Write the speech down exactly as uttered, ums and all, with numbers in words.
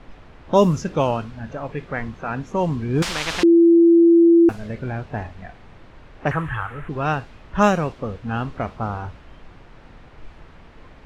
ต้มซะก่อนอาจจะเอาไปแกว่งสารส้มหรือแม้กระทั่งอะไรก็แล้วแต่เนี่ยแต่คำถามก็คือว่าถ้าเราเปิดน้ำประปา